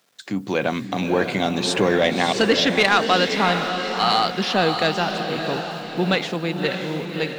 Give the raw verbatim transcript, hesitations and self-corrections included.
Scooplet. I'm I'm working on this story right now. So this should be out by the time uh, the show goes out to people. We'll make sure we little link